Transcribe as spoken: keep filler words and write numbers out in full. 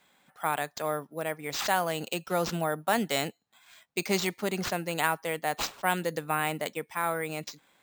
product or whatever you're selling, it grows more abundant because you're putting something out there that's from the divine that you're powering into